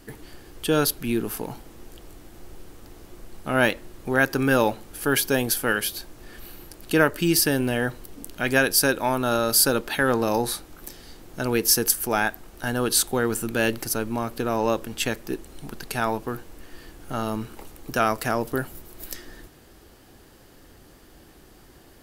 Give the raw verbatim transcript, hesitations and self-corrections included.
Just beautiful. Alright, we're at the mill. First things first. Get our piece in there. I got it set on a set of parallels. That way it sits flat. I know it's square with the bed because I've mocked it all up and checked it with the caliper, um, dial caliper.